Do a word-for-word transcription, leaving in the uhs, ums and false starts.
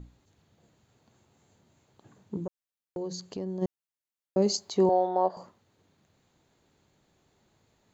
барбоскины в костюмах